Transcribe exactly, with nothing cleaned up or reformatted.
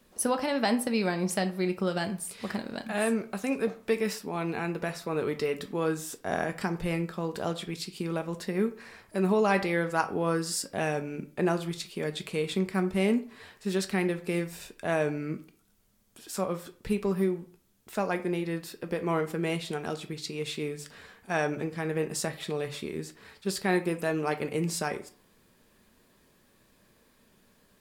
So what kind of events have you run? You said really cool events. What kind of events? Um, I think the biggest one and the best one that we did was a campaign called L G B T Q Level two. And the whole idea of that was um, an L G B T Q education campaign to just kind of give um, sort of people who felt like they needed a bit more information on L G B T issues um, and kind of intersectional issues, just kind of give them like an insight